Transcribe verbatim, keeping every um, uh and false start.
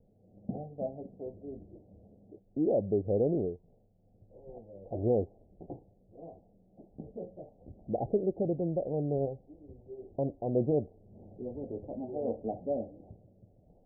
Why is my head so big? You got a big head anyway. Oh, of yours. Yeah. But I think they could have done better on the on on the grid. Yeah, where they cut my hair off like there.